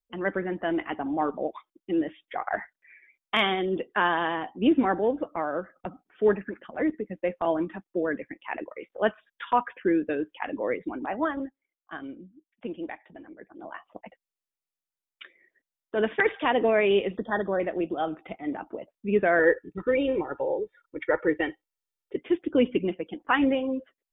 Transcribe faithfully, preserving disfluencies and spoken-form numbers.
and represent them as a marble in this jar. And uh, these marbles are of four different colors because they fall into four different categories. So let's talk through those categories one by one, um, thinking back to the numbers on the last slide. So the first category is the category that we'd love to end up with. These are green marbles, which represent statistically significant findings